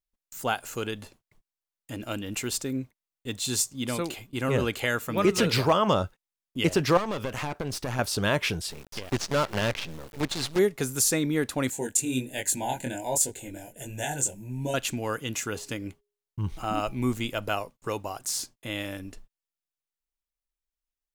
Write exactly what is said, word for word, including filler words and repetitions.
flat-footed and uninteresting. It's just you don't so, you don't yeah. really care from. It's the, a drama. Yeah. It's a drama that happens to have some action scenes. Yeah. It's not an action movie. Which is weird because the same year, twenty fourteen, Ex Machina also came out, and that is a much more interesting mm-hmm. uh, movie about robots and